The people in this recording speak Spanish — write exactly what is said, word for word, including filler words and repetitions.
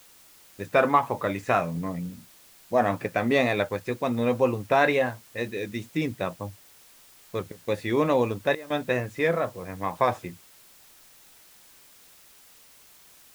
de estar más focalizado, ¿no? En- bueno, aunque también en la cuestión cuando uno es voluntaria es, es distinta, pues, porque pues si uno voluntariamente se encierra, pues es más fácil.